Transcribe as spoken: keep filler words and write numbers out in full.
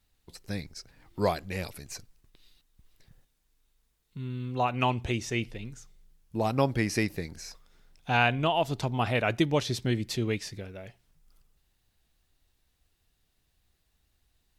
things right now, Vincent? Mm, like non-P C things. Like non-P C things. Uh, not off the top of my head. I did watch this movie two weeks ago, though.